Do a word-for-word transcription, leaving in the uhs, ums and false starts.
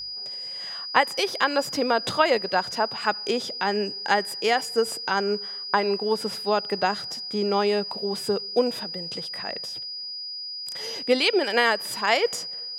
Als ich an das Thema Treue gedacht habe, habe ich an, als erstes an ein großes Wort gedacht, die neue große Unverbindlichkeit. Wir leben in einer Zeit,